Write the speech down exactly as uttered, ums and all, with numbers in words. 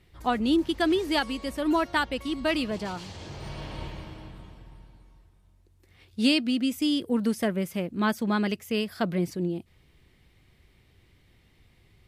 और नींद की कमी ज़ियाबीतिस और मोटापे की बड़ी वजह। ये बीबीसी उर्दू सर्विस है। मासूमा मलिक से खबरें सुनिए।